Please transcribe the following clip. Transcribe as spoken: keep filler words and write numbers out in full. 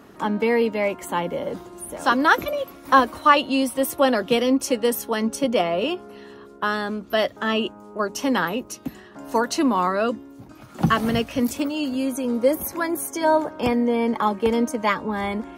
I'm very, very excited. So, so I'm not going to uh, quite use this one or get into this one today, um, but I, or tonight, for tomorrow, I'm going to continue using this one still, and then I'll get into that one